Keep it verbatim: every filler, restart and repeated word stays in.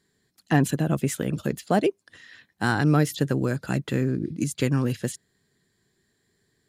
And so that obviously includes flooding. Uh, and most of the work I do is generally for